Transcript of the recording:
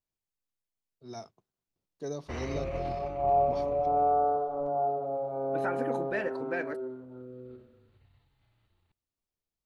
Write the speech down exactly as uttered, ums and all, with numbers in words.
لا. كده فاضل لك محاولة. بس على فكره خد بالك خد بالك